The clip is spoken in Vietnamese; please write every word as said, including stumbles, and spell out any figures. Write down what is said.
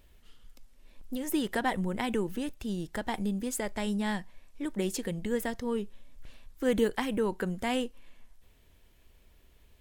Những gì các bạn muốn idol viết thì các bạn nên viết ra tay nha. Lúc đấy chỉ cần đưa ra thôi. Vừa được idol cầm tay,